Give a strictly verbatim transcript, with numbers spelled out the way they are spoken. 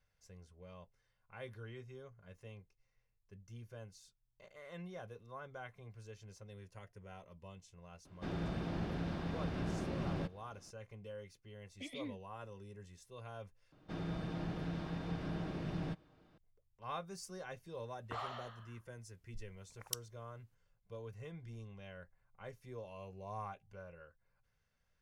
things well. I agree with you. I think the defense, and yeah, the linebacking position is something we've talked about a bunch in the last month. But you still have a lot of secondary experience. You still have a lot of leaders. You still have... Obviously, I feel a lot different about the defense if P J Mustipher's gone. But with him being there, I feel a lot better.